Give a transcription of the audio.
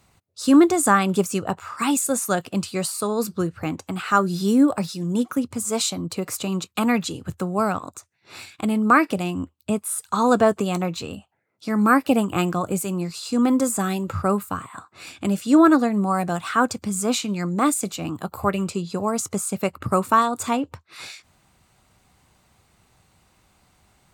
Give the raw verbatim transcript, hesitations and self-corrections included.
Human Design gives you a priceless look into your soul's blueprint and how you are uniquely positioned to exchange energy with the world. And in marketing, it's all about the energy. Your marketing angle is in your Human Design profile. And if you want to learn more about how to position your messaging according to your specific profile type,